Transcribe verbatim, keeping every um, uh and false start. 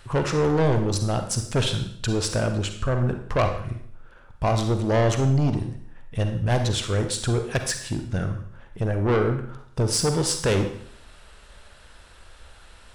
Agriculture alone was not sufficient to establish permanent property. Positive laws were needed, and magistrates to execute them. In a word, the civil state